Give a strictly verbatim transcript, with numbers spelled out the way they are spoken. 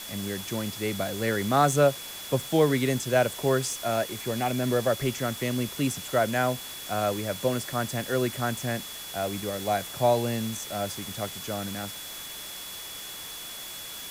and we are joined today by Larry Mazza. Before we get into that, of course, uh, if you are not a member of our Patreon family, please subscribe now. Uh, we have bonus content, early content. Uh, we do our live call-ins, uh, so you can talk to John and ask